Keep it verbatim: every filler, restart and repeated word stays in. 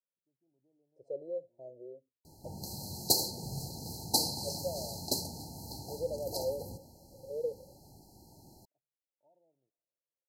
क्योंकि मुझे लेने तो चलिए। हाँ जी, अच्छा मुझे लगा था और और और नहीं